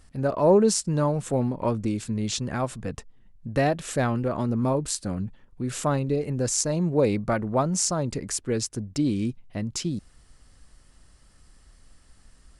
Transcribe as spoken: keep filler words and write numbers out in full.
and the oldest known form of the Phoenician alphabet, that found on the Mobstone. We find it in the same way, but one sign to express the D and T.